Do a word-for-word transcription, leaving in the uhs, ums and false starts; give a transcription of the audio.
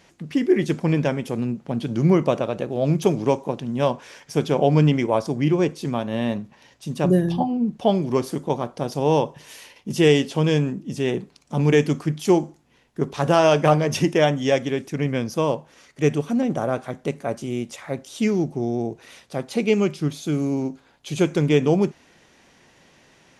피비를 이제 보낸 다음에 저는 완전 눈물바다가 되고 엄청 울었거든요. 그래서 저 어머님이 와서 위로했지만은 진짜 네. 펑펑 울었을 것 같아서 이제 저는 이제 아무래도 그쪽 그 바다 강아지에 대한 이야기를 들으면서 그래도 하나님 나라 갈 때까지 잘 키우고 잘 책임을 줄 수 주셨던 게 너무